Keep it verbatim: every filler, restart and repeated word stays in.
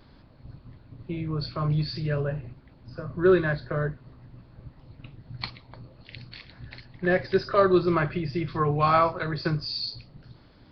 He was from U C L A. So really nice card. Next, this card was in my P C for a while, ever since